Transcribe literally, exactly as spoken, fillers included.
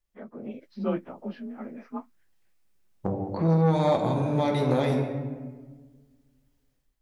逆に、どういったご趣味あるんですか？僕はあんまりない